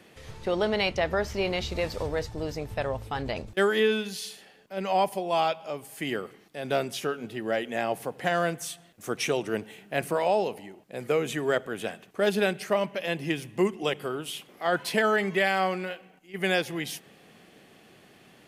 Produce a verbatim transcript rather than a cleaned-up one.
to eliminate diversity initiatives or risk losing federal funding. There is an awful lot of fear and uncertainty right now for parents, for children, and for all of you and those you represent. President Trump and his bootlickers are tearing down, even as we speak,